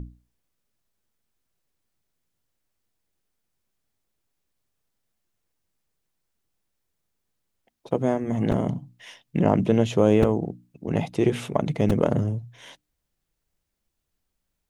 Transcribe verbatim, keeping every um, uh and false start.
طب يا عم احنا نلعب لنا شوية و... ونحترف وبعد كده نبقى